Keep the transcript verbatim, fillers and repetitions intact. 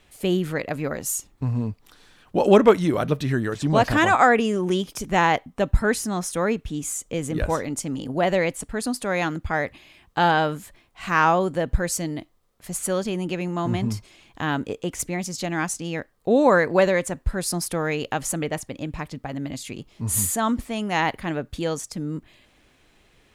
favorite of yours? Mm-hmm. What What about you? I'd love to hear yours. You well, I kind of already leaked that the personal story piece is important yes. to me, whether it's a personal story on the part of how the person facilitating the giving moment mm-hmm. um, experiences generosity, or, or whether it's a personal story of somebody that's been impacted by the ministry. Mm-hmm. Something that kind of appeals to